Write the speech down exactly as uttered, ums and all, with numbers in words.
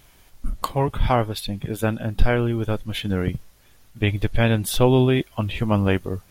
Cork harvesting is done entirely without machinery, being dependent solely on human labour.